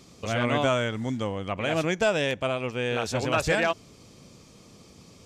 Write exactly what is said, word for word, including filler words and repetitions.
Playa más bonita del mundo. La playa más bonita de, para los de la San segunda Sebastián. Sería